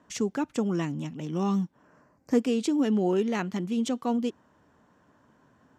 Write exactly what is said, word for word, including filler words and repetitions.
su cấp trong làng nhạc Đài Loan. Thời kỳ Trương Huệ Muội làm thành viên trong công ty